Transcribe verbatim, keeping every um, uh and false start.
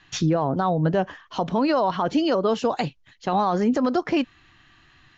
题哦。那我们的好朋友好听友都说，哎，小黄老师你怎么都可以